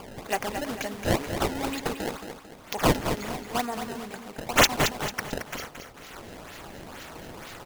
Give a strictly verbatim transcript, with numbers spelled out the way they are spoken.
La période de Gunpei est un moment coupé, pour l'amendement numéro trois cent cinquante-quatre.